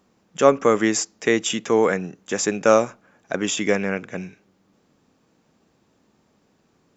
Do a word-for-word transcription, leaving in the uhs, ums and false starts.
John Purvis Tay Chee Toh and Jacintha Abisheganaden